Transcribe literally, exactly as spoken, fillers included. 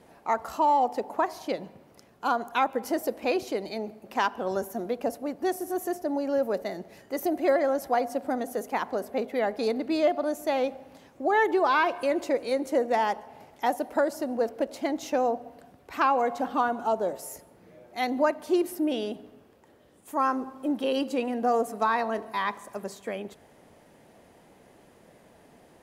our call to question um, our participation in capitalism, because we, this is a system we live within, this imperialist, white supremacist, capitalist patriarchy, and to be able to say, where do I enter into that as a person with potential power to harm others? And what keeps me from engaging in those violent acts of estrangement?